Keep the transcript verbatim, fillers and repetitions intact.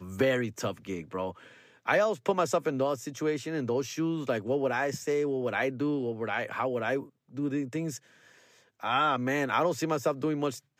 Very tough gig, bro. I always put myself in those situations, in those shoes. Like, what would I say? What would I do? What would I? How would I do these things? Ah, man, I don't see myself doing much